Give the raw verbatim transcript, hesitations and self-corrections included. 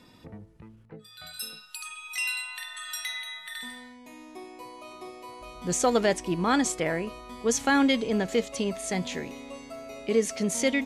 The Solovetsky Monastery was founded in the fifteenth century. It is considered